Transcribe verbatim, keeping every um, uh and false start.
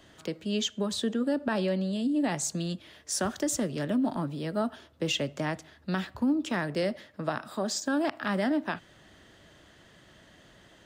هفته پیش با صدور بیانیه‌ای رسمی ساخت سریال معاویه را به شدت محکوم کرده و خواستار عدم پخش